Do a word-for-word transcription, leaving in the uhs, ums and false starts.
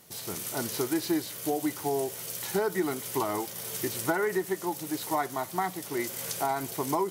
And so this is what we call turbulent flow. It's very difficult to describe mathematically, and for most